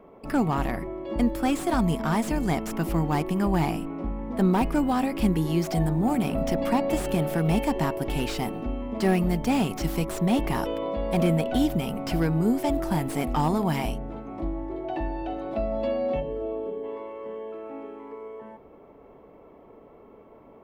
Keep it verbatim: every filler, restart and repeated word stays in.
Microwater and place it on the eyes or lips before wiping away. The microwater can be used in the morning to prep the skin for makeup application, during the day to fix makeup, and in the evening to remove and cleanse it all away.